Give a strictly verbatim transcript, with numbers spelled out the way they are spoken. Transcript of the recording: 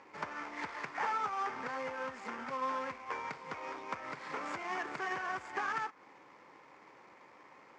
холодною зимой. Сердце раскапывает.